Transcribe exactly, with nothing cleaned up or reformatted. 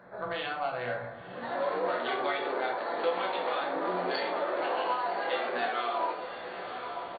For me, I'm out of here. Are you going to have so much fun tonight? Isn't that all?